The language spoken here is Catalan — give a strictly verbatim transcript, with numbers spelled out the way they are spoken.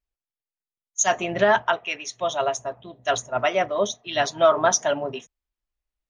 S'atindrà al que disposa l'Estatut dels Treballadors i les normes que el modifiquen.